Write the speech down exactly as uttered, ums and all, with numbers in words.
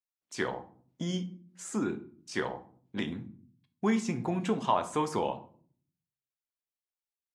九一四九零，微信公众号搜索